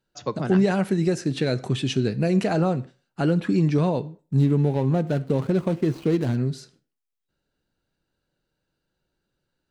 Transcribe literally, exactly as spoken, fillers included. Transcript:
بکنن. اون یه حرف دیگه است که چقدر کشته شده. نه اینکه الان الان تو اینجاها نیرو مقاومت در داخل خاک اسرائیل هنوز